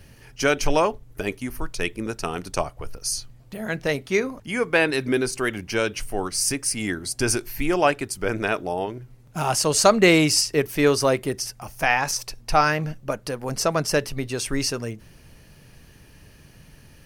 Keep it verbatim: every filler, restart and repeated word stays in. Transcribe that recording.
Judge Hello, thank you for taking the time to talk with us. Darren, thank you. You have been administrative judge for six years. Does it feel like it's been that long? Uh, so some days it feels like it's a fast time, but uh, when someone said to me just recently,